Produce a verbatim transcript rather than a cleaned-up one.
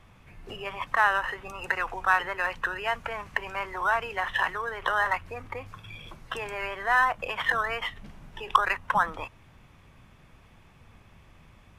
y el Estado se tiene que preocupar de los estudiantes en primer lugar y la salud de toda la gente, que de verdad eso es que corresponde.